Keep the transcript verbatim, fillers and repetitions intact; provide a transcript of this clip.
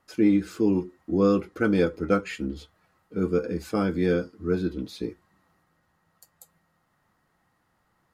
three full world premiere productions over a five-year residency.